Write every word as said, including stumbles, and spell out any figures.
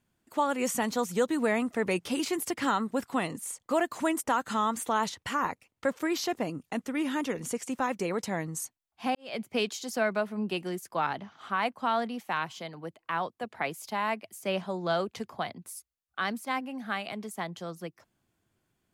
Quality essentials you'll be wearing for vacations to come with Quince. Go to quince.com slash pack for free shipping and three sixty-five day returns. Hey, it's Paige DeSorbo from Giggly Squad. High quality fashion without the price tag. Say hello to Quince. I'm snagging high-end essentials like